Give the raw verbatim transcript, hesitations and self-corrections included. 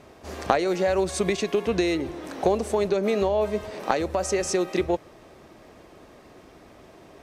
Aí eu já era o substituto dele. Quando foi em dois mil e nove, aí eu passei a ser o triplo